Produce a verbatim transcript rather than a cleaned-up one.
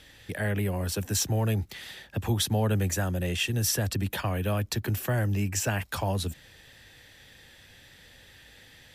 The early hours of this morning, a post-mortem examination is set to be carried out to confirm the exact cause of